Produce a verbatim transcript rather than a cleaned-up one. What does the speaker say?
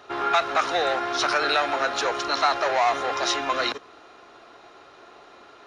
At ako, sa kanilang mga jokes, natatawa ako kasi mga